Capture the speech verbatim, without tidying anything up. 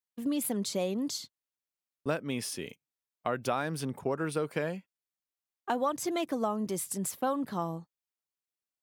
Give me some change. Let me see. Are dimes and quarters okay? I want to make a long-distance phone call.